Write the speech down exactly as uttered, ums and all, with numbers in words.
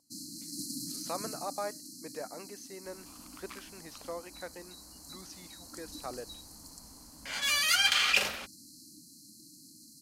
Zusammenarbeit mit der angesehenen britischen Historikerin Lucy Hughes Hallett.